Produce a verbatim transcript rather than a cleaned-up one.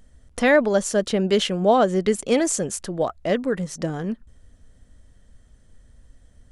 Terrible as such ambition was, it is innocence to what Edward has done.